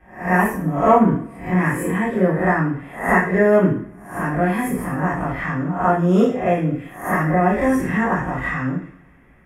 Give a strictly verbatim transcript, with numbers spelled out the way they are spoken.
ก๊าซหุงต้มขนาดสิบห้ากิโลกรัมจากเดิมสามร้อยห้าสิบสามบาทต่อถังตอนนี้เป็นสามร้อยเก้าสิบห้าบาทต่อถัง